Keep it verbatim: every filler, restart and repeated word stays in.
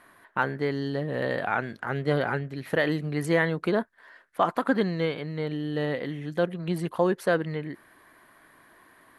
عند ال عن عند عند الفرق الانجليزيه يعني وكده. فاعتقد ان ان ال- الدوري الانجليزي قوي بسبب ان